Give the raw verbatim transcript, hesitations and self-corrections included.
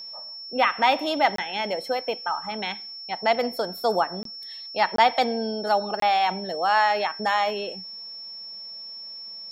อยากได้ที่แบบไหนอ่ะเดี๋ยวช่วยติดต่อให้ไหมอยากได้เป็นสวนสวนอยากได้เป็นโรงแรมหรือว่าอยากได้